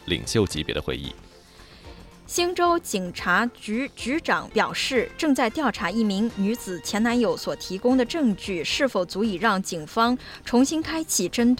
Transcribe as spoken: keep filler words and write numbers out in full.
领袖级别的会议。新州警察局局长表示，正在调查一名女子前男友所提供的证据是否足以让警方重新开启针对